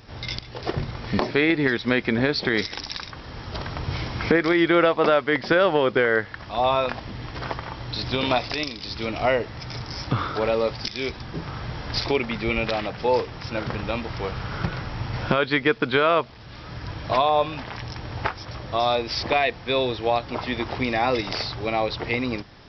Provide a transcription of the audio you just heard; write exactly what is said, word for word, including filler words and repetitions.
And Fade here's making history. Fade, what are you doing up on that big sailboat there? Uh, just doing my thing, just doing art. What I love to do. It's cool to be doing it on a boat. It's never been done before. How'd you get the job? Um, uh, this guy Bill was walking through the Queen Alleys when I was painting, and